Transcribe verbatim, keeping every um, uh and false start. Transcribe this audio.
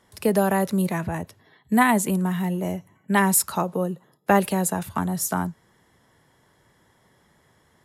که دارد می رود. نه از این محله، نه از کابل، بلکه از افغانستان.